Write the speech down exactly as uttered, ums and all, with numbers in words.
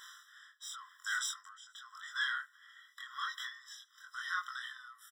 So there's some versatility there. In my case, I happen to have